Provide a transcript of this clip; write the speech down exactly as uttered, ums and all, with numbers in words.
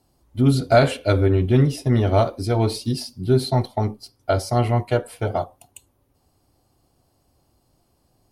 douze H avenue Denis Samira, zéro six, deux cent trente à Saint-Jean-Cap-Ferrat